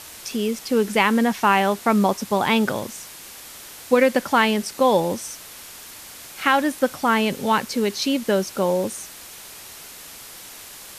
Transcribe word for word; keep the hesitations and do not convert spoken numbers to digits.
to examine a file from multiple angles. What are the client's goals? How does the client want to achieve those goals?